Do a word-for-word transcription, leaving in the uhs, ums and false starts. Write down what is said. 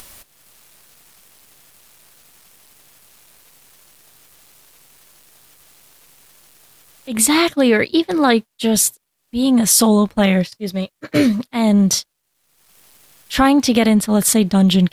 Exactly, or even like just being a solo player, excuse me, and trying to get into, let's say, dungeon